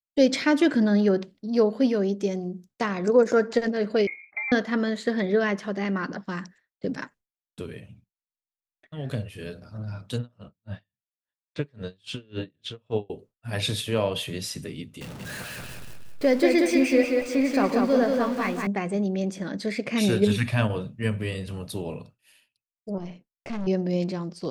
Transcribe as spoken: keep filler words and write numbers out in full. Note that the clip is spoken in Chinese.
对，差距可能有有会有一点大。如果说真的会那他们是很热爱敲代码的话，对吧？对，那我感觉啊，真的很，哎，这可能是之后还是需要学习的一点。对，就是其实其实找工作的方法已经摆在你面前了，就是看你是，只是看我愿不愿意这么做了。对，看你愿不愿意这样做。